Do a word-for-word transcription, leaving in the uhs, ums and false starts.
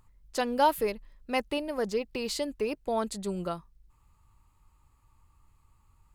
ਚੰਗਾ ਫੇਰ ਮੈਂ ਤਿੰਨ ਵਜੇ ਟੇਸ਼ਨ ਤੇ ਪਹੁੰਚ ਜੂੰਗਾ.